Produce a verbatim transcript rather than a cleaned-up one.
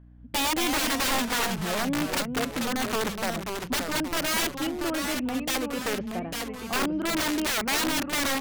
ತಾವೇ ಮಾಡಿರುವಂತಹ ಭಯಂಕರ ಕೆಟ್ಟ ಗುಣ ತೋರಿಸ್ತಾರೆ. ಮತ್ತೊಂಥರ ಕೀಪ್ ಮೆಂಟಾಲಿಟಿ ತೋರಿಸ್ತಾರೆ. ಅಂದ್ರೂ ಮಂದಿ ಅವ ಮಾಡ್ತಾರೆ